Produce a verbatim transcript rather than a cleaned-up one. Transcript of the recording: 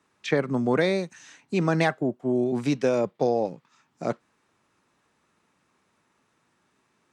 Черно море има няколко вида по